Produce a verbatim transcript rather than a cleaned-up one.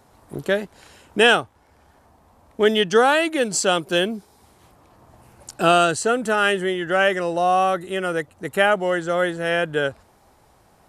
Okay? Now, when you're dragging something, uh, sometimes when you're dragging a log, you know, the, the cowboys always had to